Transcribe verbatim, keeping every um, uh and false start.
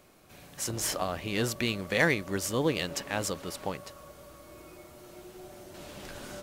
since uh, he is being very resilient as of this point.